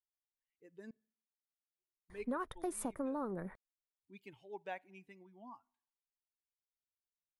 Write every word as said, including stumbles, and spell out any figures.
It then makes Not a second longer. We can hold back anything we want.